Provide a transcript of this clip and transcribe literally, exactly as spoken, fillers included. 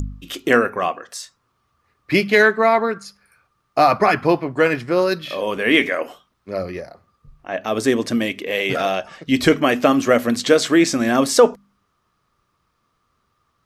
Eric Roberts. Peak Eric Roberts? Uh, probably Pope of Greenwich Village. Oh, there you go. Oh, yeah. I, I was able to make a uh, You Took My Thumbs reference just recently, and I was so